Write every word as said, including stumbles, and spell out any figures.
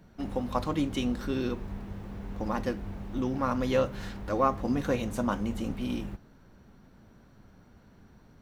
ผมขอโทษจริงๆคือผมอาจจะรู้มาไม่เยอะแต่ว่าผมไม่เคยเห็นสมันจริงๆพี่